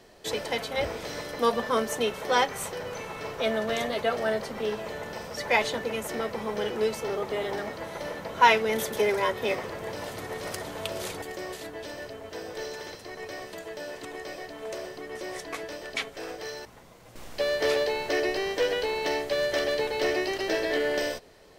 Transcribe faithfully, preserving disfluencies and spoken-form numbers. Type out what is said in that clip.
Actually touching it. Mobile homes need flex in the wind. I don't want it to be scratching up against the mobile home when it moves a little bit and the high winds we get around here.